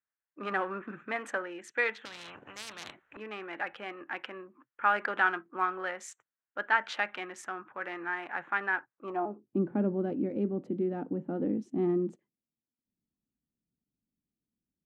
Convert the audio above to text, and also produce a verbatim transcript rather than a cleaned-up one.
you know, m- mentally, spiritually, name it, you name it. I can I can probably go down a long list, but that check-in is so important. And I I find that, you know, incredible that you're able to do that with others. And